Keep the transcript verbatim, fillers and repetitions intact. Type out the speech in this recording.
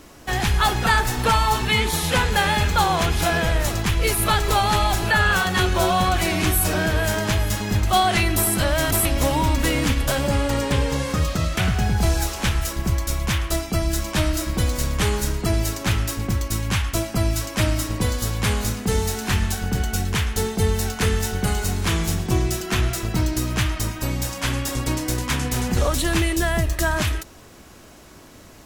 Dođe mi nekad